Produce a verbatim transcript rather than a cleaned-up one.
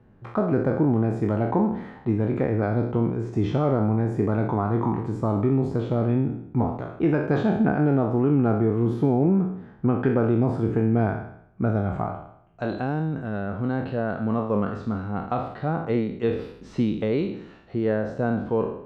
قد لا تكون مناسبة لكم. لذلك إذا أردتم استشارة مناسبة لكم عليكم الاتصال بمستشار معتمد. إذا اكتشفنا أننا ظلمنا بالرسوم من قبل مصرف ما ماذا نفعل؟ الآن هناك منظمة اسمها أفكا A F C A هي stand for